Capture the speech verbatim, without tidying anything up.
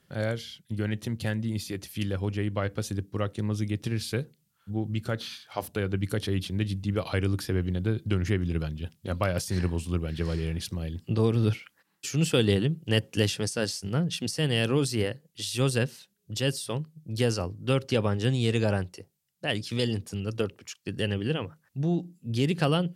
Eğer yönetim kendi inisiyatifiyle hocayı bypass edip Burak Yılmaz'ı getirirse bu birkaç hafta ya da birkaç ay içinde ciddi bir ayrılık sebebine de dönüşebilir bence. Yani bayağı siniri bozulur bence Valerian İsmail'in. Doğrudur. Şunu söyleyelim netleşmesi açısından. Şimdi seneye Rozier, Joseph, Jetson, Gezal dört yabancının yeri garanti. Belki Wellington'da dört buçuk denebilir ama bu geri kalan